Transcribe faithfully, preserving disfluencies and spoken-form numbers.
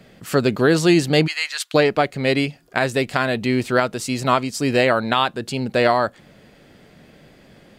For the Grizzlies, maybe they just play it by committee as they kind of do throughout the season. Obviously, they are not the team that they are